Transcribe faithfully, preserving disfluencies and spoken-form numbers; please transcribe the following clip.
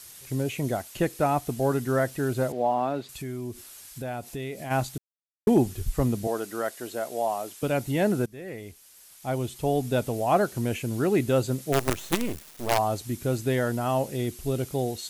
The commission got kicked off the board of directors at W A S to that they asked to be moved from the board of directors at W A S. But at the end of the day, I was told that the Water Commission really doesn't oversee W A S because they are now a political